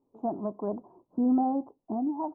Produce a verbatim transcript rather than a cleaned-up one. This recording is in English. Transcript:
liquid humate, and you have